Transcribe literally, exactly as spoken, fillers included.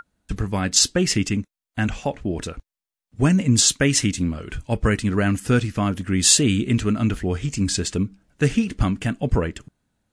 to provide space heating and hot water. When in space heating mode, operating at around thirty-five degrees C into an underfloor heating system, the heat pump can operate